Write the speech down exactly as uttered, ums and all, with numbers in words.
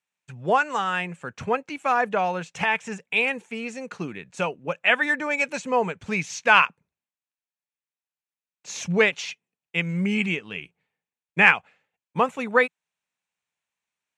One line for twenty-five dollars, taxes and fees included. So whatever you're doing at this moment, please stop. Switch immediately. Now, monthly rate